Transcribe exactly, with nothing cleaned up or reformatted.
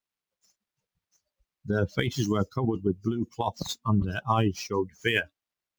Their faces were covered with blue cloths and their eyes showed fear.